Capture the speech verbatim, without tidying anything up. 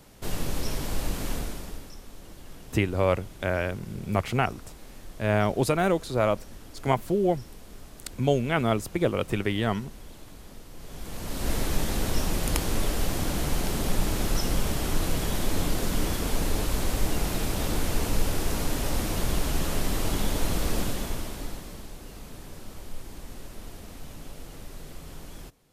tillhör eh, nationellt. Eh, och sen är det också så här att ska man få många N H L-spelare till V M